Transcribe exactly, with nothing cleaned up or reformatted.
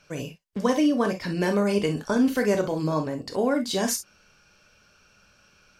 Whether you want to commemorate an unforgettable moment or just